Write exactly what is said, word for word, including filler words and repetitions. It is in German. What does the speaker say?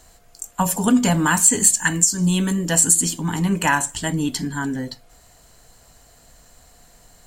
Aufgrund der Masse ist anzunehmen, dass es sich um einen Gasplaneten handelt.